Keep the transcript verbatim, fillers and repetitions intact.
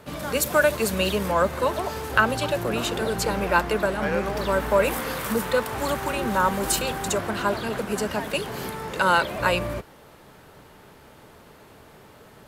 This product is made in Morocco. আমি যেটা করি সেটা হচ্ছে আমি রাতের বেলা মুখ ধোয়ার পরে মুখটা পুরোপুরি না মুছে যখন হালকা হালকা ভেজা থাকতেই আই